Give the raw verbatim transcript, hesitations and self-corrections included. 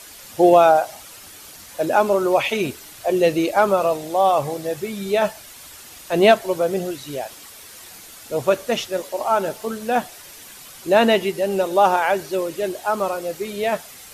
هو الأمر الوحيد الذي أمر الله نبيه أن يطلب منه الزيادة. لو فتشنا القرآن كله لا نجد أن الله عز وجل أمر نبيه